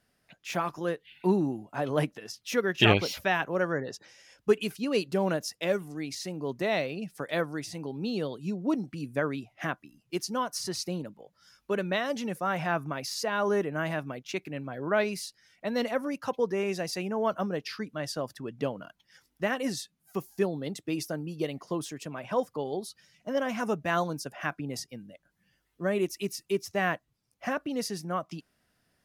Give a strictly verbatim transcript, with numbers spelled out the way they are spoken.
chocolate. Ooh, I like this. Sugar, chocolate, yes. fat, whatever it is. But if you ate donuts every single day for every single meal, you wouldn't be very happy. It's not sustainable. But imagine if I have my salad and I have my chicken and my rice, and then every couple days I say, you know what, I'm going to treat myself to a donut. That is fulfillment based on me getting closer to my health goals. And then I have a balance of happiness in there, right? It's, it's, it's that happiness is not the